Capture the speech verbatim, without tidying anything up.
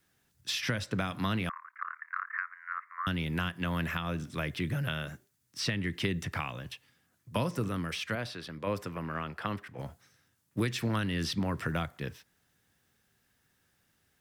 stressed about money all the time and not having enough money and not knowing how like you're going to send your kid to college. Both of them are stresses and both of them are uncomfortable. Which one is more productive?